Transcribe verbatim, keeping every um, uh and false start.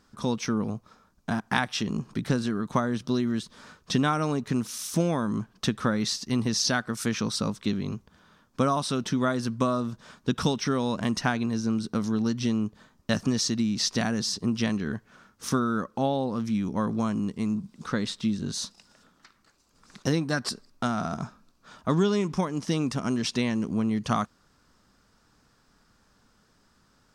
cultural uh, action because it requires believers to not only conform to Christ in his sacrificial self-giving, but also to rise above the cultural antagonisms of religion, ethnicity, status, and gender. For all of you are one in Christ Jesus. I think that's uh, a really important thing to understand when you're talking.